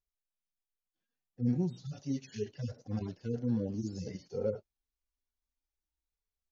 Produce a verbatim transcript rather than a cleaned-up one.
امروز وقتی یک شرکت عملکرد مالی ضعیف داره